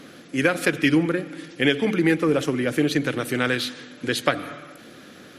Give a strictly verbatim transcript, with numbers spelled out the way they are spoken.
y dar certidumbre en el cumplimiento de las obligaciones internacionales de España.